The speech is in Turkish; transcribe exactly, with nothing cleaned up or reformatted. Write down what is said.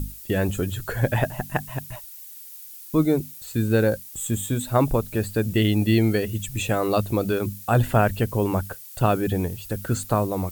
diyen çocuk. Bugün sizlere Süssüz Ham Podcast'te değindiğim ve hiçbir şey anlatmadığım alfa erkek olmak tabirini, işte kız tavlamak,